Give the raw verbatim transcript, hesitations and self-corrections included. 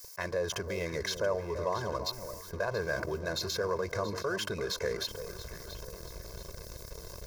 And as to being expelled with violence, that event would necessarily come first in this case.